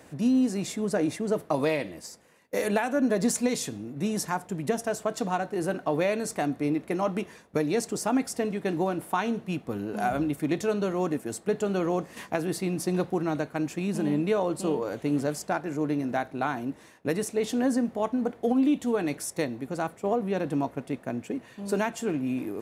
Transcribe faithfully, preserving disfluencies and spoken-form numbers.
These issues are issues of awareness. Uh, rather than legislation, these have to be, just as Swachh Bharat is an awareness campaign, it cannot be, well, yes, to some extent you can go and find people. Mm. I mean, if you litter on the road, if you split on the road, as we see in Singapore and other countries, mm. and in India also, mm. uh, things have started rolling in that line. Legislation is important, but only to an extent, because after all, we are a democratic country. Mm. So naturally,